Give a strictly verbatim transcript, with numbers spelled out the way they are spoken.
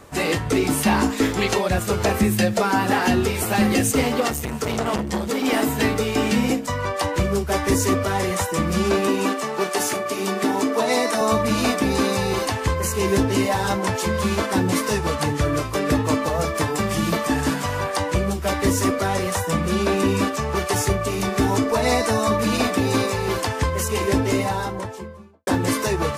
Deprisa, mi corazón casi se paraliza y es que yo sin ti no podría seguir. Y nunca te separes de mí, porque sin ti no puedo vivir. Es que yo te amo, chiquita, me estoy volviendo loco, loco por tu boquita. Y nunca te separes de mí, porque sin ti no puedo vivir. Es que yo te amo, chiquita, me estoy volviendo